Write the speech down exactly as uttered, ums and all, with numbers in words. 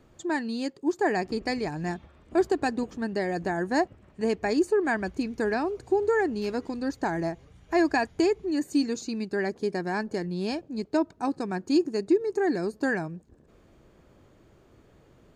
Osmaniet, ushtarake italiane. Është e padukshme ndër radarëve dhe e pajisur me armatim të rënd kundër anijeve kundërshtare. Ajo ka tetë njësi lëshimi të raketave anti-anije, një top automatik dhe dy mitralozë të rënd.